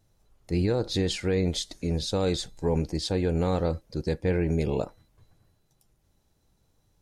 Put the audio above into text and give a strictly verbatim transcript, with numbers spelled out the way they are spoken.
The yachts ranged in size from the Sayonara to the Perimilla.